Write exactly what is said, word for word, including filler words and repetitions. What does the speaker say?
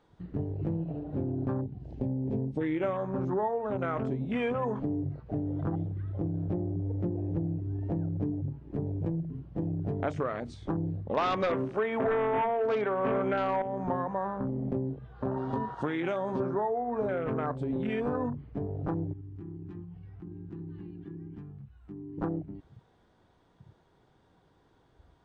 Freedom's rolling out to you. That's right. Well, I'm the free world leader now, mama. Freedom's rolling out to you.